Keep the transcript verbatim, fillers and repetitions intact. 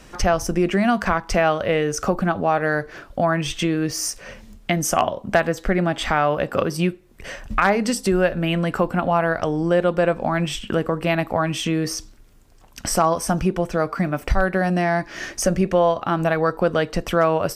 So the adrenal cocktail is coconut water, orange juice, and salt. That is pretty much how it goes. You, I just do it mainly coconut water, a little bit of orange, like organic orange juice, salt. Some people throw cream of tartar in there. Some people um, that I work with like to throw a,